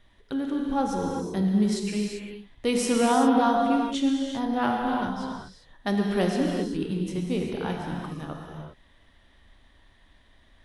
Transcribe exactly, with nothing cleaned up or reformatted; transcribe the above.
A little puzzle and mystery. They surround our future and our past, and the present would be insipid, I think, without them.